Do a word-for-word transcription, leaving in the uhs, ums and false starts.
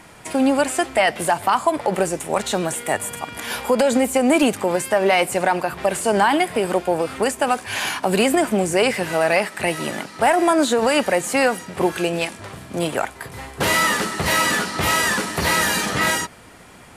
Університет за фахом образотворче мистецтво. Художниця нерідко виставляється в рамках персональних і групових виставок в різних музеях і галереях країни. Перлман живе і працює в Брукліні, Нью-Йорк.